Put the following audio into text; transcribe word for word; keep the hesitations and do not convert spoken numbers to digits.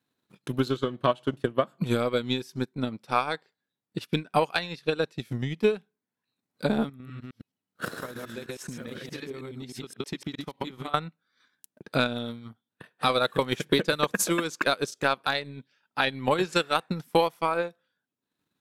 Du bist ja schon ein paar Stündchen wach. Ja, bei mir ist mitten am Tag. Ich bin auch eigentlich relativ müde. Ähm, weil die letzten Nächte irgendwie nicht so tippitoppi waren. Ähm, aber da komme ich später noch zu. Es gab, es gab einen, einen Mäuserattenvorfall.